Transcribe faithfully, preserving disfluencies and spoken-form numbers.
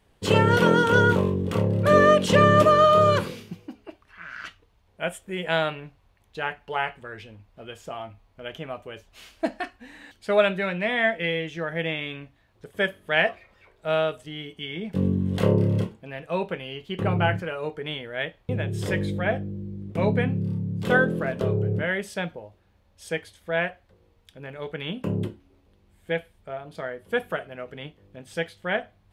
Java, my Java. That's the um, Jack Black version of this song that I came up with. So what I'm doing there is you're hitting the fifth fret of the E, and then open E. You keep going back to the open E, right? And then sixth fret, open, third fret, open. Very simple. Sixth fret, and then open E. Fifth, uh, I'm sorry, fifth fret, and then open E. Then sixth fret,